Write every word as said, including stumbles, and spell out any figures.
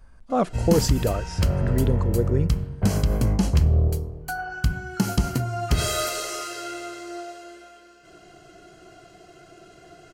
Oh, of course he does, agreed Uncle Wiggily.